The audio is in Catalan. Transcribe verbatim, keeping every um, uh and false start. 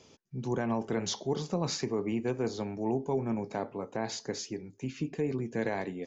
Durant el transcurs de la seva vida desenvolupa una notable tasca científica i literària.